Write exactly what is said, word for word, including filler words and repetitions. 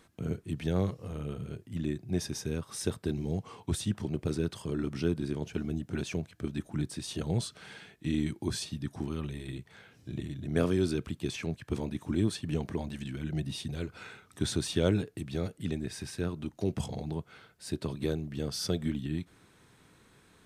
euh, eh bien, euh, il est nécessaire, certainement, aussi pour ne pas être l'objet des éventuelles manipulations qui peuvent découler de ces sciences, et aussi découvrir les, les, les merveilleuses applications qui peuvent en découler, aussi bien en plan individuel, médicinal que social. Eh bien, il est nécessaire de comprendre cet organe bien singulier